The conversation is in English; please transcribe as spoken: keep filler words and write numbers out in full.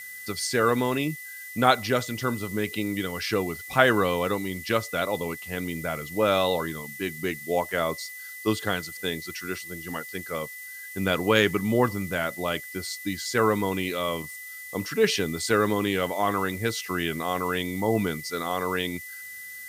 of ceremony, not just in terms of making, you know, a show with pyro. I don't mean just that, although it can mean that as well, or, you know, big, big walkouts, those kinds of things, the traditional things you might think of in that way. But more than that, like this, the ceremony of um, tradition, the ceremony of honoring history and honoring moments and honoring